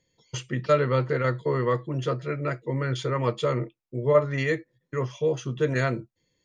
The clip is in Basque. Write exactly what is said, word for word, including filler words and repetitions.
Ospitale baterako ebakuntza trenak omen zeramatzan, guardiek tiroz jo zutenean.